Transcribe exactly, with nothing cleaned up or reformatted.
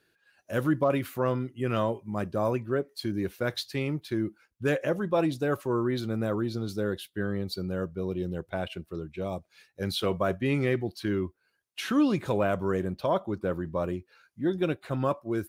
Everybody from, you know, my dolly grip to the effects team to the, everybody's there for a reason. And that reason is their experience and their ability and their passion for their job. And so by being able to truly collaborate and talk with everybody, you're going to come up with